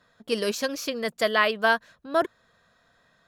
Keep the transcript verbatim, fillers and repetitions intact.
ꯂꯣꯏꯁꯪꯁꯤꯡꯅ ꯆꯂꯥꯏꯕ ꯃꯔꯨ